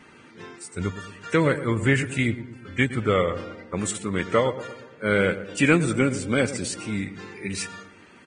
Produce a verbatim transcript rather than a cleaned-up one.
Entendeu? Então, eu vejo que dentro da, da música instrumental, é, tirando os grandes mestres, que eles